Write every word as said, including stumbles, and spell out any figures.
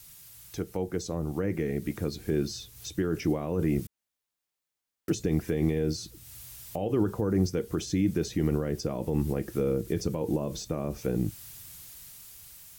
to focus on reggae because of his spirituality. The interesting thing is, all the recordings that precede this Human Rights album, like the It's About Love stuff and